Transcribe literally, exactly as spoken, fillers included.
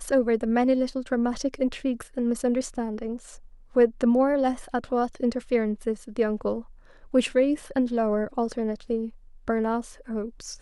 over the many little dramatic intrigues and misunderstandings, with the more or less adroit interferences of the uncle, which raise and lower alternately Bernard's hopes.